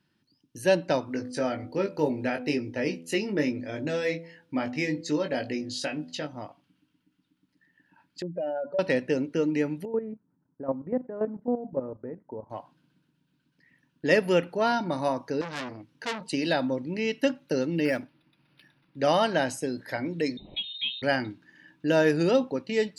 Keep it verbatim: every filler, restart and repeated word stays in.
Dân tộc được chọn cuối cùng đã tìm thấy chính mình ở nơi mà Thiên Chúa đã định sẵn cho họ. Chúng ta có thể tưởng tượng niềm vui, lòng biết ơn vô bờ bến của họ. Lễ vượt qua mà họ cử hành không chỉ là một nghi thức tưởng niệm, đó là sự khẳng định rằng lời hứa của Thiên